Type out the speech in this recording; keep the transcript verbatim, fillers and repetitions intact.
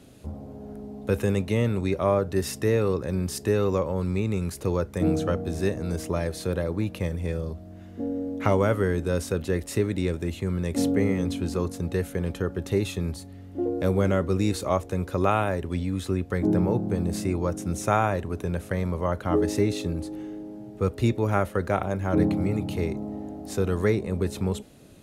But then again, we all distill and instill our own meanings to what things represent in this life so that we can heal. However, the subjectivity of the human experience results in different interpretations, and when our beliefs often collide, we usually break them open to see what's inside within the frame of our conversations. But people have forgotten how to communicate, so the rate in which most